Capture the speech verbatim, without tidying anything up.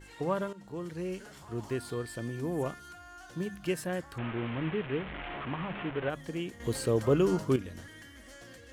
ᱳᱣᱟᱨᱟᱝ ᱜᱳᱞ ᱨᱮ ᱨᱩᱫᱨᱮᱥᱣᱚᱨ ᱥᱟᱢᱤᱭᱟᱜ ᱢᱤᱫ ᱜᱮᱥᱟᱭ ᱛᱷᱩᱢᱵᱩ ᱢᱚᱱᱫᱤᱨ ᱨᱮ ᱢᱚᱦᱟ ᱥᱤᱵᱨᱟᱛᱨᱤ ᱩᱛᱥᱚᱵ ᱵᱟᱹᱞᱩ ᱦᱩᱭ ᱞᱮᱱᱟ ᱾